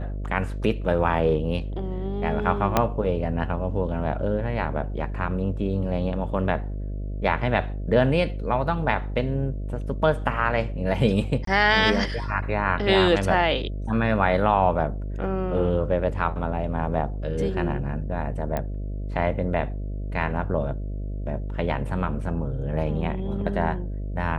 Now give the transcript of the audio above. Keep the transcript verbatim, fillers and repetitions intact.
การสปิดไวๆอย่างงี้อืแต่เขาเขาก็มคุยกันนะเขาก็พูดกันแบบเออถ้าอยากแบบอยากทำจริงๆอะไรเงี้ยบางคนแบบอยากให้แบบเดือนนี้เราต้องแบบเป็นซูเปอร์สตาร์เลยอะไรอย่างงี้ฮะบางทีมันยากยากเออยากไม่แบบใช่ถ้าไม่ไหวรอแบบอืเออมไปไปทำอะไรมาแบบเออจริงขนาดนั้นก็อาจจะแบบใช้เป็นแบบการอัพโหลดแบบแบบขยันสม่ำเสมออะไรอืเงี้ยมันก็จะมได้